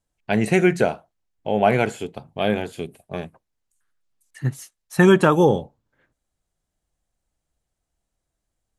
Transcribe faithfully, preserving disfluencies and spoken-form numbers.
아니, 세 글자. 어, 많이 가르쳐줬다. 많이 가르쳐줬다. 어. 세, 세 글자고,